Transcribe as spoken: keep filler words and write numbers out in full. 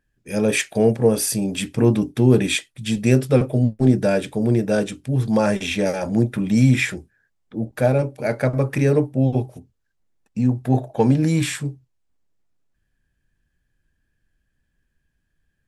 Elas compram assim de produtores de dentro da comunidade. Comunidade, por margear muito lixo, o cara acaba criando porco. E o porco come lixo.